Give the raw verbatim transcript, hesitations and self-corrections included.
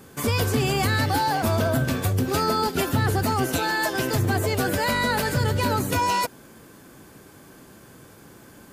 Senti amor, o que faço com os planos dos passivos anos, juro que eu não sei.